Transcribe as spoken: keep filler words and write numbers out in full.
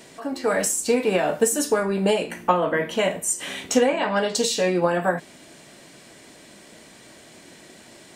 Welcome to our studio. This is where we make all of our kits. Today I wanted to show you one of our